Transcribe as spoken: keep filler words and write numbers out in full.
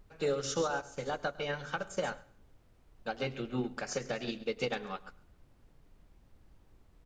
osoa zelatapean jartzea? Galdetu du kazetari beteranoak.